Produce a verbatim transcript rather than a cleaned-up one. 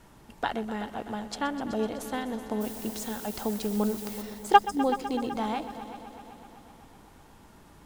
bạn đang bàn ở bàn chan là bây rẽ xa nâng bông rịch kịp xa ở thông trường môn sắp môi khi đi đáy